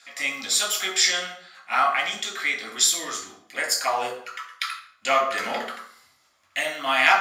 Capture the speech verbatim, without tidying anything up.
Setting the subscription, uh, I need to create a resource group. Let's call it dog demo. And my app